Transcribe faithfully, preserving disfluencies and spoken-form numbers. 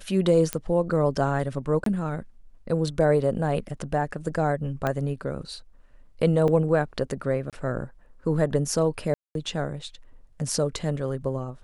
A few days the poor girl died of a broken heart and was buried at night at the back of the garden by the Negroes, and no one wept at the grave of her who had been so carefully cherished and so tenderly beloved.